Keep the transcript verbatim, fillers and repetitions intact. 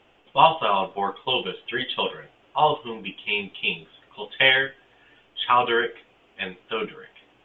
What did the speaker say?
Balthal bore Clovis three children, all of whom became kings: Clotaire, Childeric, and Theodoric.